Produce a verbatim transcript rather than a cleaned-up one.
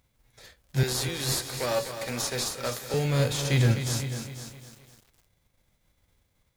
The Zeus Club consists of former students.